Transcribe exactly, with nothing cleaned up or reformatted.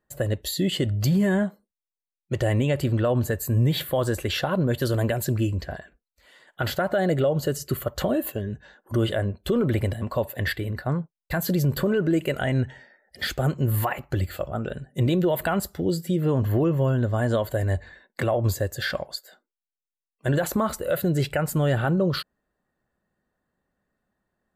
deine Psyche dir mit deinen negativen Glaubenssätzen nicht vorsätzlich schaden möchte, sondern ganz im Gegenteil. Anstatt deine Glaubenssätze zu verteufeln, wodurch ein Tunnelblick in deinem Kopf entstehen kann, kannst du diesen Tunnelblick in einen entspannten Weitblick verwandeln, indem du auf ganz positive und wohlwollende Weise auf deine Glaubenssätze schaust. Wenn du das machst, eröffnen sich ganz neue Handlungschancen